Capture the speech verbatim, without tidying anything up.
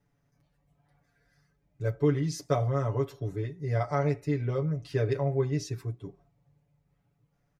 La police parvint à retrouver et à arrêter l'homme qui avait envoyé ces photos.